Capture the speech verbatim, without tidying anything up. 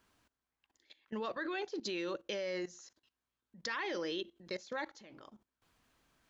And what we're going to do is dilate this rectangle.